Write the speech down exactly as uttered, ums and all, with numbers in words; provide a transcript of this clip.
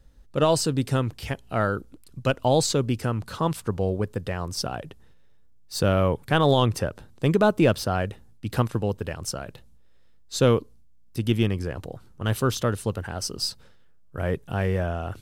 but also become or but also become comfortable with the downside. So, kind of long tip. Think about the upside, be comfortable with the downside. So, to give you an example, when I first started flipping houses, right, I uh,